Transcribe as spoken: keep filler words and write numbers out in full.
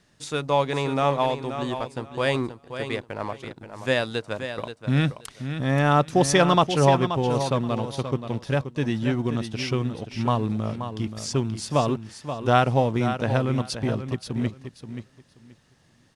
Så dagen innan, ja, då blir faktiskt en poäng för B P den här matchen. Väldigt, väldigt bra. Mm. Mm. Ja, två sena matcher har vi på söndagen också. sjutton trettio, det är Djurgården, Östersund och Malmö, GIF Sundsvall. Där har vi inte heller något speltips så mycket.